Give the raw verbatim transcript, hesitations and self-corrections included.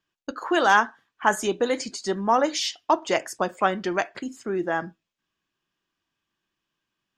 Aquila has the ability to demolish objects by flying directly through them.